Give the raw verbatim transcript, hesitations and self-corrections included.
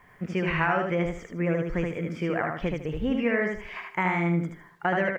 into how this really plays into our kids' behaviors and other